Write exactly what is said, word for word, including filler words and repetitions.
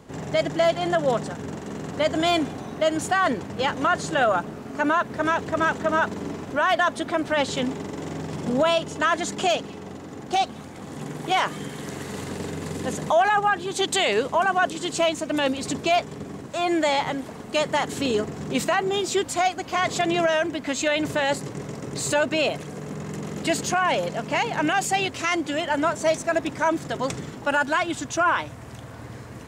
Let the blade in the water. Let them in. Let them stand. Yeah, much slower. Come up, come up, come up, come up. Right up to compression. Wait. Now just kick. Kick. Yeah. That's all I want you to do. All I want you to change at the moment is to get in there and get that feel. If that means you take the catch on your own because you're in first, so be it. Just try it, okay? I'm not saying you can do it. I'm not saying it's going to be comfortable, but I'd like you to try.